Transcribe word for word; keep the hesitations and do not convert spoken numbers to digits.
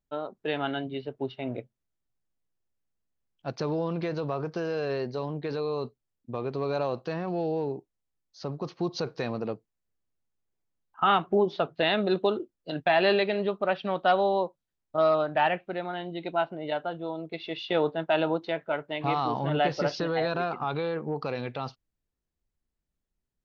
प्रेमानंद जी से पूछेंगे। अच्छा, वो उनके जो भगत, जो उनके जो भगत वगैरह होते हैं, वो वो सब कुछ पूछ सकते हैं मतलब। हाँ पूछ सकते हैं बिल्कुल। पहले लेकिन जो प्रश्न होता है वो डायरेक्ट प्रेमानंद जी के पास नहीं जाता, जो उनके शिष्य होते हैं पहले वो चेक करते हैं कि ये हाँ, पूछने उनके लायक शिष्य प्रश्न है भी वगैरह कि नहीं। आगे वो करेंगे ट्रांसफर।